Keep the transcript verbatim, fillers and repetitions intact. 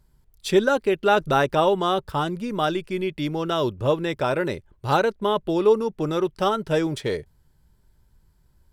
છેલ્લા કેટલાક દાયકાઓમાં ખાનગી માલિકીની ટીમોના ઉદ્ભવને કારણે ભારતમાં પોલોનું પુનરુત્થાન થયું છે.